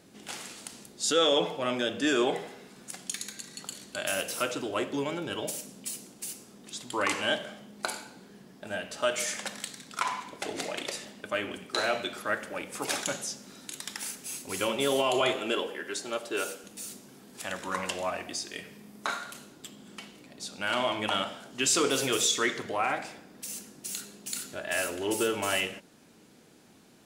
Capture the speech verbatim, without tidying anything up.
So what I'm going to do, I add a touch of the light blue in the middle, just to brighten it, and then a touch of the white. If I would grab the correct white for once. We don't need a lot of white in the middle here, just enough to kind of bring it alive, you see. Okay, so now I'm gonna, just so it doesn't go straight to black, I'm gonna add a little bit of my